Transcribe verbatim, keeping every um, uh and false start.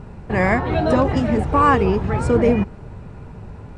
Don't eat his body, so they